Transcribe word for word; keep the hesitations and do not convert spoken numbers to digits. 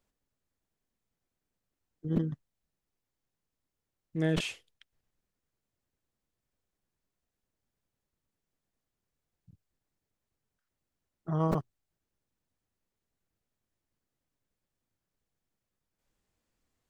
مم. ماشي. اه.